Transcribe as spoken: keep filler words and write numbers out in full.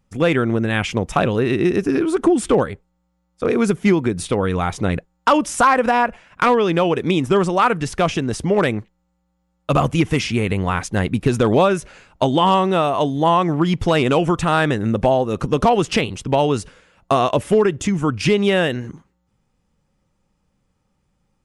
later and win the national title. It, it, it was a cool story. So it was a feel-good story last night. Outside of that, I don't really know what it means. There was a lot of discussion this morning about the officiating last night because there was a long uh, a long replay in overtime, and the ball, the, the call was changed. The ball was uh, afforded to Virginia, and